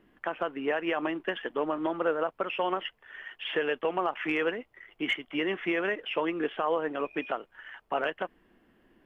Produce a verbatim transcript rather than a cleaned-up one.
casa diariamente se toma el nombre de las personas, se le toma la fiebre y si tienen fiebre son ingresados en el hospital. Para esta